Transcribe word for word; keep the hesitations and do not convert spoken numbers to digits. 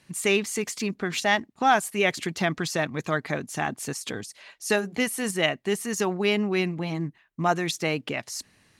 Save sixteen percent plus the extra ten percent with our code Sad Sisters. So this is it. This is a win-win-win Mother's Day gifts.